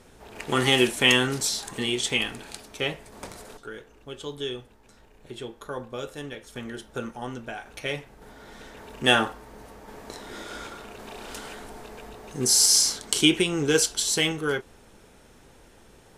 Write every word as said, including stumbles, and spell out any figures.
one-handed fans in each hand. Okay? Great. What you'll do is you'll curl both index fingers, put them on the back. Okay? Now, in keeping this same grip,